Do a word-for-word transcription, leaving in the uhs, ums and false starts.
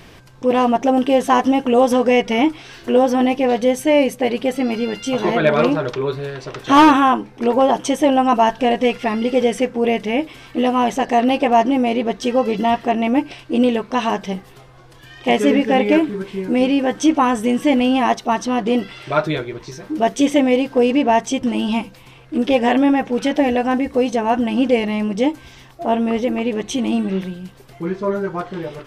पूरा मतलब उनके साथ में क्लोज हो गए थे, क्लोज होने की वजह से इस तरीके से मेरी बच्ची गायब हो गई। हाँ हाँ लोगों अच्छे से उन लोग बात कर रहे थे, एक फैमिली के जैसे पूरे थे। इन लोग ऐसा करने के बाद में मेरी बच्ची को किडनैप करने में इन्हीं लोग का हाथ है। कैसे भी करके मेरी बच्ची पाँच दिन से नहीं है, आज पाँचवा दिन। बात हुई आपकी बच्ची से? बच्ची से मेरी कोई भी बातचीत नहीं है। इनके घर में मैं पूछे तो इन लोग भी कोई जवाब नहीं दे रहे हैं मुझे, और मुझे मेरी बच्ची नहीं मिल रही है। पुलिस वालों से बात करी?